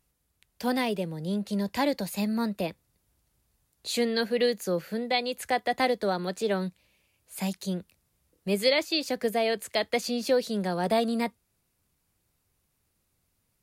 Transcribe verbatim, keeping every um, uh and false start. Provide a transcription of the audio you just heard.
都内でも人気のタルト専門店。旬のフルーツをふんだんに使ったタルトはもちろん、最近、珍しい食材を使った新商品が話題になって、